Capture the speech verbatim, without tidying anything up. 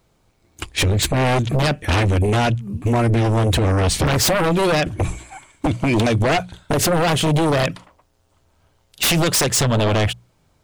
She'll explode. Yep. I would not want to be the one to arrest her. My son will do that. Like what? My son will actually do that. She looks like someone that would actually